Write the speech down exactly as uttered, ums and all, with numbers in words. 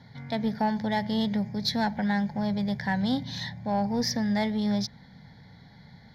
टा भी कम पूरा के ढुकुछु आपण मानकु एबे देखामी बहुत सुंदर व्यू है।